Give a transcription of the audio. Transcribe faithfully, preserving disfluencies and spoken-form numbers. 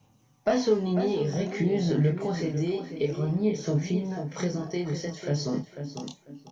Pasolini récuse le procédé et renie son film présenté de cette façon.